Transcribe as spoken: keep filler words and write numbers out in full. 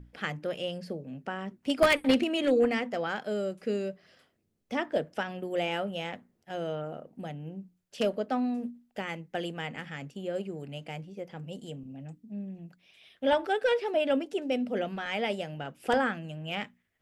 ผ่านตัวเองสูงป่ะพี่ก็อันนี้พี่ไม่รู้นะแต่ว่าเออคือถ้าเกิดฟังดูแล้วเงี้ยเออเหมือนเชลก็ต้องการปริมาณอาหารที่เยอะอยู่ในการที่จะทำให้อิ่มนะเนาะอืมเราก็ก็ทำไมเราไม่กินเป็นผลไม้ล่ะอย่างแบบฝรั่งอย่างเงี้ย